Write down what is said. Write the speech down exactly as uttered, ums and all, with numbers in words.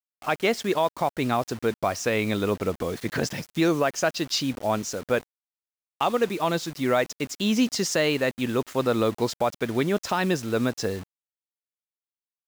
I guess we are copping out a bit by saying a little bit of both because they feel like such a cheap answer. But I'm going to be honest with you, right? It's easy to say that you look for the local spots, but when your time is limited,